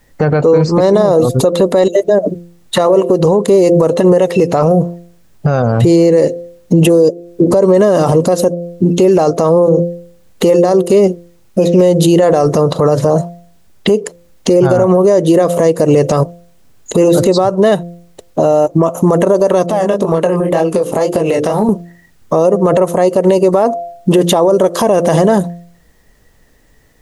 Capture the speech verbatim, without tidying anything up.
क्या करते तो हो इसके मैं ना लिए? सबसे पहले ना चावल को धो के एक बर्तन में रख लेता हूँ। हाँ। फिर जो कुकर में ना हल्का सा तेल डालता हूँ। तेल डाल के उसमें जीरा डालता हूँ थोड़ा सा। ठीक। तेल हाँ। गरम हो गया, जीरा फ्राई कर लेता हूँ। फिर उसके अच्छा। बाद ना अ, म- मटर अगर रहता है ना तो मटर भी डाल के फ्राई कर लेता हूँ। और मटर फ्राई करने के बाद जो चावल रखा रहता है ना